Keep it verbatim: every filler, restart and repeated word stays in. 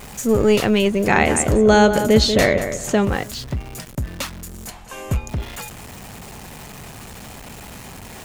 Absolutely amazing, guys. guys love, love this shirt, shirt so much.